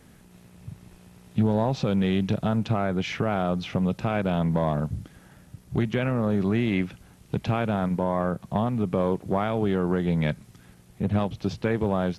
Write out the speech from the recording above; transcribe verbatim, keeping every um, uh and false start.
You will also need to untie the shrouds from the tie-down bar. We generally leave the tie-down bar on the boat while we are rigging it. It helps to stabilize